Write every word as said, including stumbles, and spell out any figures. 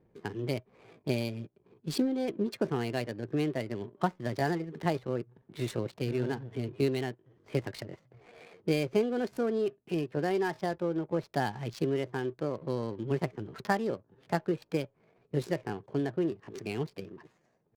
なんで、えー、石牟礼道子さんを描いたドキュメンタリーでも、早稲田ジャーナリズム大賞を受賞しているような、えー、有名な制作者です。で、戦後の思想に、えー、巨大な足跡を残した石牟礼さんと森崎さんの二人を比較して、吉崎さんはこんな風に発言をしています。